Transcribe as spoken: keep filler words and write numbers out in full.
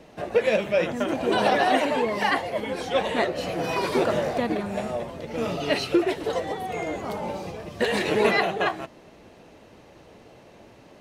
Look at her face. No video, no video. We've got Daddy on there.